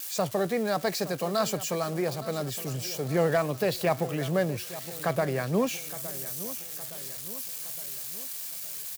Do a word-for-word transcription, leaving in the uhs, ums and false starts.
Σας προτείνει να παίξετε τον άσο της Ολλανδίας απέναντι στους διοργανωτές και αποκλεισμένους Καταριανούς.